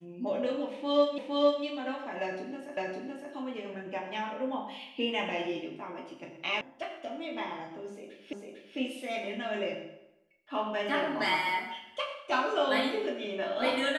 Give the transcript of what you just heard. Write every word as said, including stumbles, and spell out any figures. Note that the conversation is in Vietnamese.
Mỗi đứa một phương phương nhưng mà đâu phải là chúng ta sẽ là chúng ta sẽ không bao giờ mình gặp nhau nữa, đúng hông? Khi nào bà về Vũng Tàu bà chỉ cần alo chắc chắn với bà là tôi sẽ ph sẽ phi xe đến nơi liền, không bao giờ Chắc bỏ bà chắc chắn luôn mấy chứ còn gì nữa. mấy đứa